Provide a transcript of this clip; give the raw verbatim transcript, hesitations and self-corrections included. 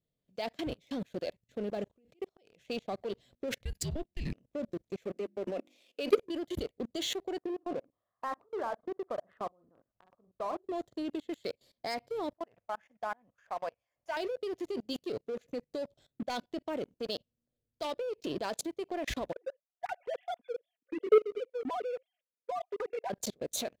দেখা নেই সাংসদের। শনিবার কৃতির হয়ে সেই সকল প্রশ্নের জবাব দিলেন প্রদ্যুৎ কিশোর দেববর্মন। এদের বিরোধীদের উদ্দেশ্য করে তিনি বলেন, এখন রাজনীতি করার সময় নয়, এখন দল মত নির্বিশেষে একে অপরের পাশে দাঁড়ানোর সময়। চাইলে বিরোধীদের দিকেও প্রশ্নের তোপ দাগতে পারেন তিনি, তবে এটি রাজনীতি করার সময় রাজ্যে রয়েছেন।